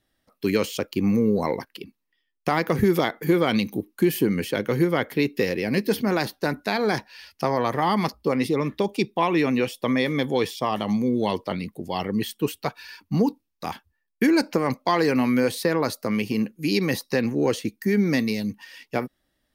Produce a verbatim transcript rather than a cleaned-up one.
jossakin muuallakin? Tämä on aika hyvä, hyvä niin kuin kysymys ja aika hyvä kriteeri. Ja nyt jos me lähestytään tällä tavalla Raamattua, niin siellä on toki paljon, josta me emme voi saada muualta niin kuin varmistusta, mutta yllättävän paljon on myös sellaista, mihin viimeisten vuosikymmenien ja